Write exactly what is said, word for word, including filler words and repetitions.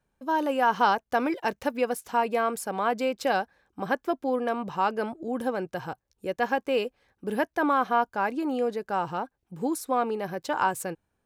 देवालयाः तमिऴ अर्थव्यवस्थायां, समाजे च महत्त्वपूर्णं भागम् ऊढवन्तः, यतः ते बृहत्तमाः कार्यनियोजकाः, भूस्वामिनः च आसन्।